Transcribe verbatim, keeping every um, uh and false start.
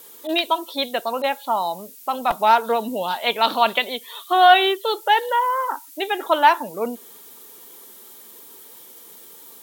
นี่ต้องคิดเดี๋ยวต้องเรียกซ้อมต้องแบบว่ารวมหัวเอกละครกันอีกเฮ้ยสุดเต้นนะนี่เป็นคนแรกของรุ่น